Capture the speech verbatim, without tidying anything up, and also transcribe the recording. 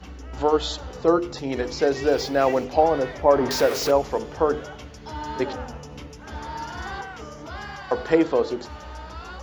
verse thirteen, it says this, "Now when Paul and his party set sail from Perga, they, or Paphos,